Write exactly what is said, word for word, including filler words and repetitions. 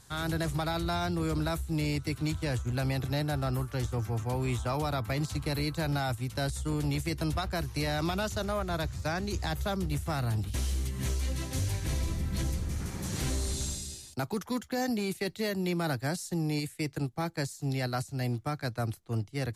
Andrina Malala no eo amin'ny lafiny teknika Jules Miandrinaina no anolotra izao vaovao izao. Arabainy sika rehetra na vita soa ny fetin'ny bakary dia manasa anao anaraka izany hatramin'ny farany. Nakotrokotroka ny fiatrehan'ny Malagasy ny fetin'ny Paka sy ny alasinain'ny Paka tamin'ny fotoana ity.